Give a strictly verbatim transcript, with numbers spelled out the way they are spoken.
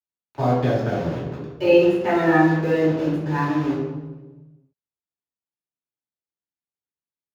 Podcast ever. Thanks, Kevin. I'm good. Thanks for having me.